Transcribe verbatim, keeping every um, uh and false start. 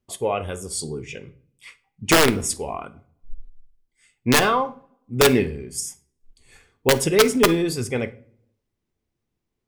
Squad has a solution. Join the squad. Now, the news. Well, today's news is going to